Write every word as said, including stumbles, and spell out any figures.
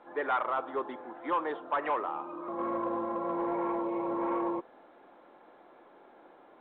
de la radiodifusión española.